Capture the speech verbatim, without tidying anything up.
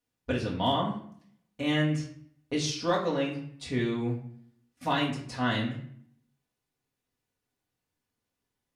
but is a mom and is struggling to find time